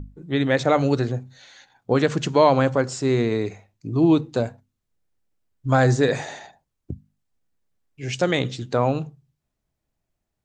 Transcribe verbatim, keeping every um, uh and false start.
Vira e mexe, ela muda, já. Hoje é futebol, amanhã pode ser luta, mas é justamente. Então,